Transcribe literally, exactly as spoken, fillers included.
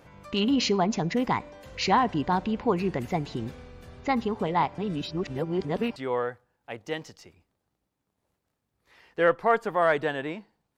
比利时顽强追赶，十二比八逼迫日本暂停。暂停回来 ，your identity. There are parts of our identity